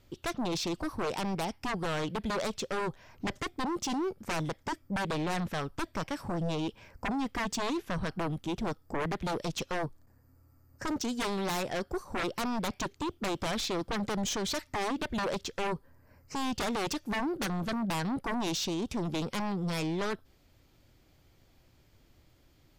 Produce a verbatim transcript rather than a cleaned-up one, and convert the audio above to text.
các nghị sĩ Quốc hội Anh đã kêu gọi W H O lập tức đính chính và lập tức đưa Đài Loan vào tất cả các hội nghị cũng như cơ chế và hoạt động kỹ thuật của W H O. Không chỉ dừng lại ở Quốc hội Anh đã trực tiếp bày tỏ sự quan tâm sâu sắc tới W H O khi trả lời chất vấn bằng văn bản của nghị sĩ Thượng viện Anh ngài Lord